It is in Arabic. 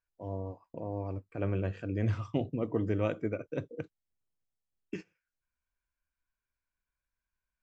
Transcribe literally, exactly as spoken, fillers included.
اه اه على الكلام اللي هيخليني اقوم اكل دلوقتي ده.